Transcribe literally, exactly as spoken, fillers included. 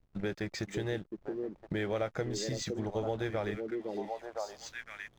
devait être exceptionnel. Mais voilà, comme ici, si vous le revendez vers les